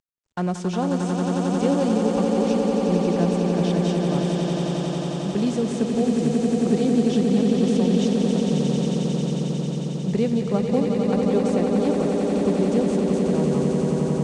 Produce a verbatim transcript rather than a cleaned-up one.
Она сужалась, делая его похожим на гигантский кошачий глаз. Близился полдень, время ежедневного солнечного затмения. Древний клокон отвлекся от неба и погляделся по сторонам.